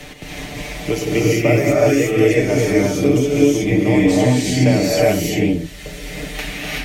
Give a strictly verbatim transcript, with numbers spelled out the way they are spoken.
Los principales proyectos de nación que no existen.